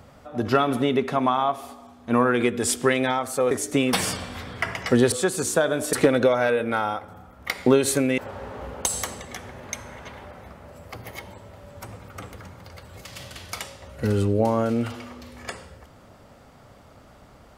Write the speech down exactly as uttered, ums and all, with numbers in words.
The drums need to come off in order to get the spring off, so sixteenths, or just, just a seventh. It's gonna go ahead and uh, loosen the. There's one.